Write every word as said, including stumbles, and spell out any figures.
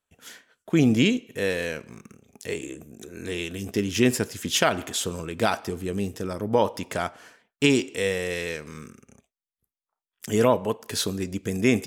Quindi eh, le, le intelligenze artificiali che sono legate ovviamente alla robotica e eh, i robot che sono dei dipendenti